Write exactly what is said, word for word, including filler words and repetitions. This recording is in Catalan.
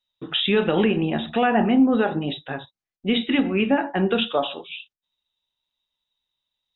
construcció de línies clarament modernistes, distribuïda en dos cossos.